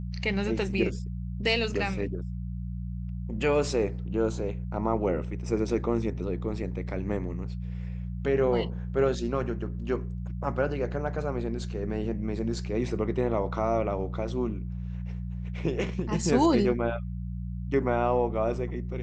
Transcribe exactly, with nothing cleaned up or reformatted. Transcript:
Que no se te Sí, yo olvide. sé, De los yo sé, Grammy. yo sé. Yo sé, yo sé, I'm aware of it, o sea, soy consciente, soy consciente, calmémonos. Pero, Bueno, pero sí, no, yo, yo, yo, apenas llegué acá en la casa me dicen, es que, me dicen, me dicen, es que, "Ay, ¿usted por qué tiene la boca, la boca azul?" Y es que yo azul. me, yo me he abogado de ese Gatorade.